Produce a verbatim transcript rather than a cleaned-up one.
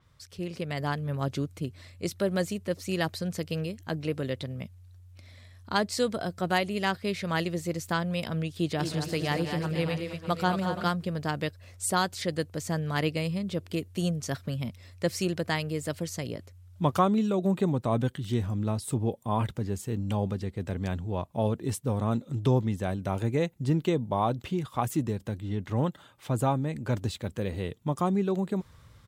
उस खेल के मैदान में मौजूद थी। इस पर मज़ीद तफसील आप सुन सकेंगे अगले बुलेटिन में। आज सुबह कबायली इलाके शुमाली वज़ीरिस्तान में अमरीकी जासूस तैयारी के हमले में मकामी हुकाम के मुताबिक सात शिद्दत पसंद मारे गए हैं जबकि तीन जख्मी हैं। तफसील बताएंगे जफर सैयद। मकामी लोगों के मुताबिक ये हमला सुबह आठ बजे से नौ बजे के दरमियान हुआ और इस दौरान दो मिसाइल दागे गए, जिनके बाद भी खासी देर तक ये ड्रोन फजा में गर्दिश करते रहे। मकामी लोगों के